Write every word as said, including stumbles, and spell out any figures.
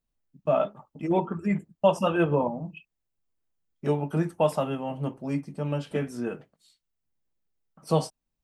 Pá, eu acredito que possa haver bons, eu acredito que possa haver bons na política, mas quer dizer, só se